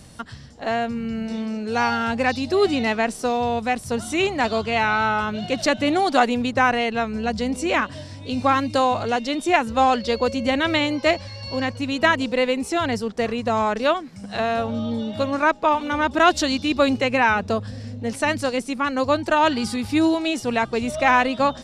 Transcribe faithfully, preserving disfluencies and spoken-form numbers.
Um, la gratitudine verso, verso il sindaco che, ha, che ci ha tenuto ad invitare l'agenzia, in quanto l'agenzia svolge quotidianamente un'attività di prevenzione sul territorio eh, un, con un, un approccio di tipo integrato, nel senso che si fanno controlli sui fiumi, sulle acque di scarico.